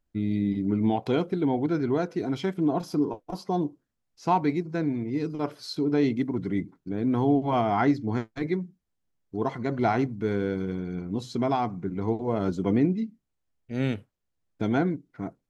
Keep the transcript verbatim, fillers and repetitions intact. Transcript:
من المعطيات اللي موجوده دلوقتي انا شايف ان ارسنال اصلا صعب جدا يقدر في السوق ده يجيب رودريجو، لان هو عايز مهاجم وراح جاب لعيب آه، نص ملعب اللي هو زوباميندي. امم تمام.